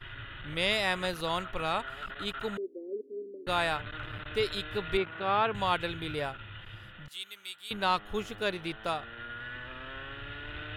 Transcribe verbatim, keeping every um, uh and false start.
में अमेज़ान परा इक मोबाइल फोन मंगाया ते इक बेकार माडल मिलेआ जिन मिगी नाखुश करी दित्ता।